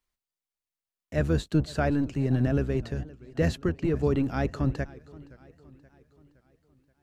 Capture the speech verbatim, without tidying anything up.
Ever stood silently in an elevator, desperately avoiding eye contact?